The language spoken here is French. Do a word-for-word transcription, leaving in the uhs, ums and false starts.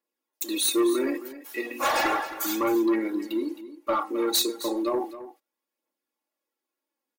du sommet et de Magnoldi parvinrent cependant